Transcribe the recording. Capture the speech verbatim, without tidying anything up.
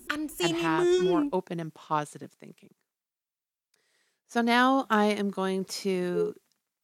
and have more open and positive thinking. So now I am going to